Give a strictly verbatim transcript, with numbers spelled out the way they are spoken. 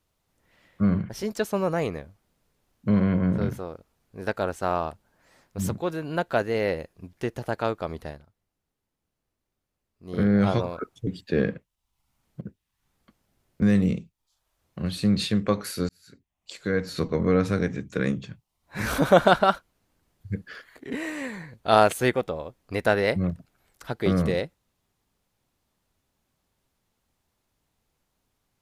うん。身長そんなないのよ。うんうんそうそう。だからさ、そこで中で、で戦うかみたいな。に、うん。えー、あの、測ってきて、胸に、あの心、心拍数聞くやつとかぶら下げていったらいいんじゃん。ああ、そういうことネタでうん。白衣着うん。て